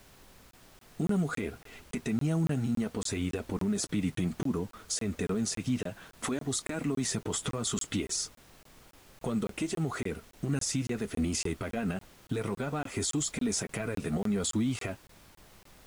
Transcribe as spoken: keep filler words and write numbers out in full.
Una mujer, que tenía una niña poseída por un espíritu impuro, se enteró enseguida, fue a buscarlo y se postró a sus pies. Cuando aquella mujer, una siria de Fenicia y pagana, le rogaba a Jesús que le sacara el demonio a su hija,